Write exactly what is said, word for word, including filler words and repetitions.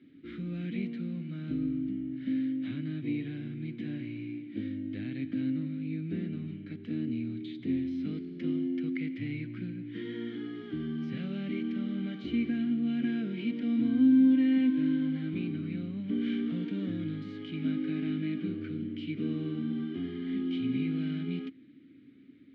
ふわりと舞う花びらみたい、誰かの夢の型に落ちてそっと溶けてゆく。ざわりと街が笑う人の群れが波のよう、歩道の隙間から芽吹く希望。